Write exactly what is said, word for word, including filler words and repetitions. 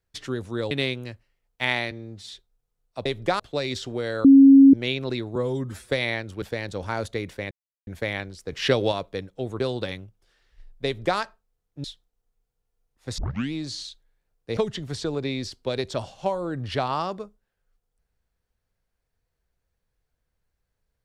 history of real winning, and they've got a place where mainly road fans with fans, Ohio State fans, fans that show up and overbuilding. They've got facilities, they coaching facilities, but it's a hard job.